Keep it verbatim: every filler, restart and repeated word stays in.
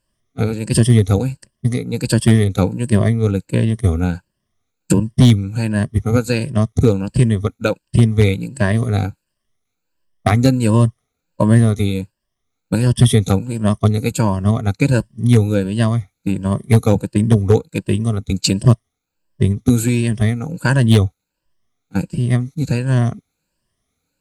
Ờ, những cái trò chơi truyền thống ấy, những cái, những cái trò chơi truyền thống như kiểu anh vừa liệt kê như kiểu là trốn tìm hay là bịt mắt bắt dê, nó thường nó thiên về vận động, thiên về những cái gọi là cá nhân nhiều hơn. Còn bây giờ thì mấy cái trò chơi truyền thống thì nó có những cái trò nó gọi là kết hợp nhiều người với nhau ấy, thì nó yêu cầu cái tính đồng đội, cái tính gọi là tính chiến thuật, tính tư duy em thấy nó cũng khá là nhiều. Đấy, thì em như thấy là